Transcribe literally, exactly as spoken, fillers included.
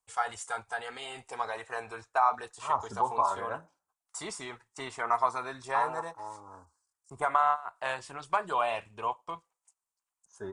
file istantaneamente, magari prendo il tablet, c'è Ah, si questa può funzione. fare? Sì, sì, sì, c'è una cosa del genere. Ah, Si chiama, eh, se non sbaglio, AirDrop. sì.